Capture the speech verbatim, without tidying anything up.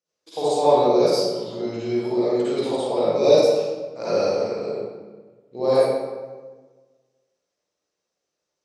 Transport à l'adresse, donc euh, je devais programmer tous les transports à l'adresse. Euh, ouais,